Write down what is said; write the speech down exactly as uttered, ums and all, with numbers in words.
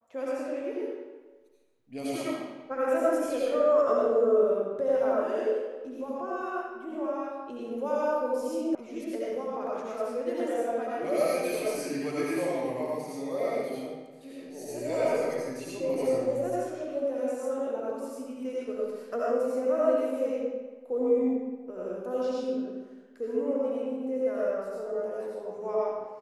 Tu vois ce que je veux dire? Bien sûr. Par exemple, si quelqu'un euh, perd un œil, il ne voit pas du noir. Il voit comme si juste elle ne voit pas. Tu vois ce que je veux dire? Mais ça ne va pas dire. Ouais, bien sûr, c'est une voie d'effort, on va pas forcément. Ouais, tu vois. C'est vrai, c'est effectivement. Mais ça, c'est toujours intéressant, la possibilité qu'en considérant les faits connus, euh, tangibles, que nous, on est limité dans ce qu'on voit